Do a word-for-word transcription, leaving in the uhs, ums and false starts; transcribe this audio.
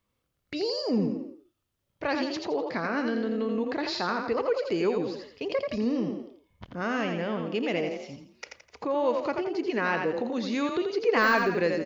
P I N pra gente colocar no, no, no crachá, pelo amor de Deus. Quem quer P I N? Ai, não, ninguém merece. Ficou, ficou até indignada. Como o Gil, eu tô indignado, Brasil.